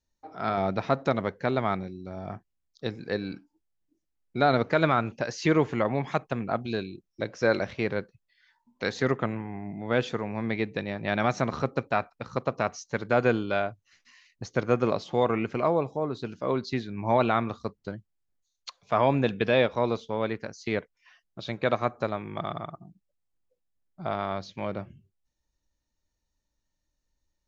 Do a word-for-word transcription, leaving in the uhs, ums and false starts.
آه، ده حتى انا بتكلم عن ال ال ال لا، انا بتكلم عن تأثيره في العموم حتى من قبل ال- الأجزاء الأخيرة دي. تأثيره كان مباشر ومهم جدا يعني يعني مثلا الخطة بتاعت الخطة بتاعت استرداد ال... استرداد الأسوار اللي في الأول خالص، اللي في أول سيزون، ما هو اللي عامل الخطة دي. فهو من البداية خالص وهو ليه تأثير. عشان كده حتى لما آه اسمه إيه ده،